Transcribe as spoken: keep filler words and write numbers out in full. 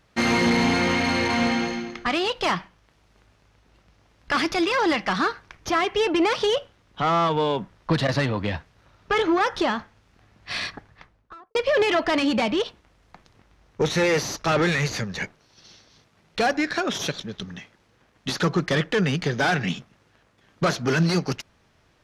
अरे ये क्या? कहाँ चल दिया वो लड़का? हाँ, चाय पिए बिना ही? हाँ, वो कुछ ऐसा ही हो गया। पर हुआ क्या? आपने भी उन्हें रोका नहीं डैडी? उसे इस काबिल नहीं समझा। क्या देखा उस शख्स में तुमने, जिसका कोई कैरेक्टर नहीं, किरदार नहीं, बस बुलंदियों को